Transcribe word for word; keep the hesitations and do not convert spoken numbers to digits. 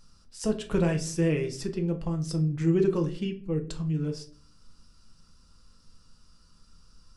Such could I say, sitting upon some druidical heap or tumulus.